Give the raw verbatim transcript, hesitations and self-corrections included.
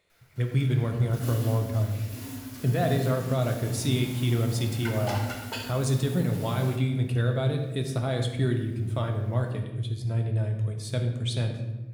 that we've been working on for a long time. And that is our product of C eight keto M C T oil. How is it different and why would you even care about it? It's the highest purity you can find in the market, which is ninety-nine point seven percent.